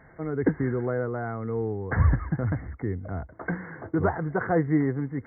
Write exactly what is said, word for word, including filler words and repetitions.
انا داكشي والله الا لا عاونو مسكين. اه دابا بدا خايفين فهمتي